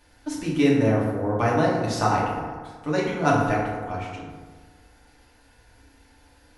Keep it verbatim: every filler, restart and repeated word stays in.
Let us begin, therefore, by laying aside thought, for they do not affect the question.